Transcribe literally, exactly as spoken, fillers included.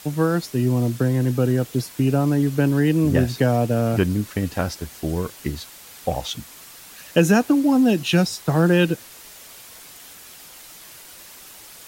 verse that you want to bring anybody up to speed on that you've been reading? Yes. We've got uh, the new Fantastic Four is awesome. Is that the one that just started?